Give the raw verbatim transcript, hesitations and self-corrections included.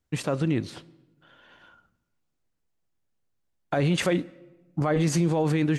nos Estados Unidos. A gente vai, vai desenvolvendo